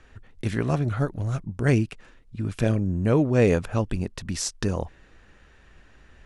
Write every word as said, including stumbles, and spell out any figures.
If your loving heart will not break, you have found no way of helping it to be still.